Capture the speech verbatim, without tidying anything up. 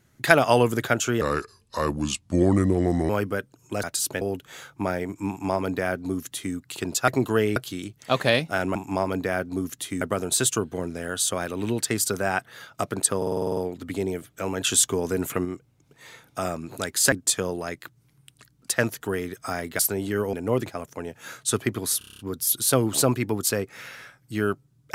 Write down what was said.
kind of all over the country. I, I was born in Illinois, but I got to spend old. My mom and dad moved to Kentucky, grade. Okay. And my mom and dad moved to, my brother and sister were born there, so I had a little taste of that up until the beginning of elementary school. Then from um, like second till like tenth grade, I got a year old in Northern California. So people would, so some people would say, you're